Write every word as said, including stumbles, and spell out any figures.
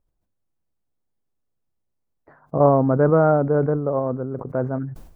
اه، ما ده بقى، ده ده اللي اه ده اللي كنت عايز اعمله.